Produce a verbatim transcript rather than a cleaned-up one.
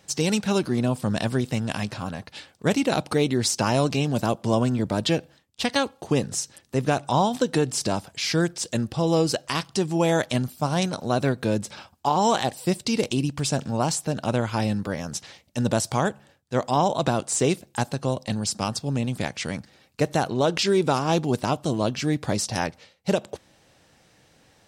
It's Danny Pellegrino from Everything Iconic. Ready to upgrade your style game without blowing your budget? Check out Quince. They've got all the good stuff, shirts and polos, activewear, and fine leather goods, all at fifty to eighty percent less than other high-end brands. And the best part? They're all about safe, ethical, and responsible manufacturing. Get that luxury vibe without the luxury price tag. Hit up